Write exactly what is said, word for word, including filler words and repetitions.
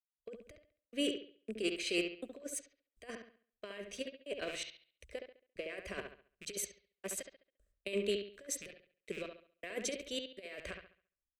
उत्तरी के क्षेत्रों को सतह पार्थिव में अवशोषित कर गया था, जिस असर एंटिओकस द्वारा अर्जित किया गया था।